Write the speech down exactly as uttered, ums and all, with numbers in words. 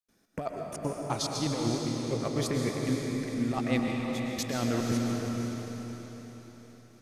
But for us, you know, obviously in, in, in down the road.